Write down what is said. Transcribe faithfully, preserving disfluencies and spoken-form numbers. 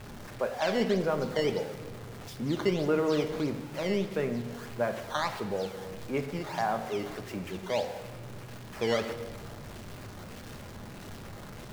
But everything's on the table. You can literally achieve anything that's possible if you have a strategic goal. So like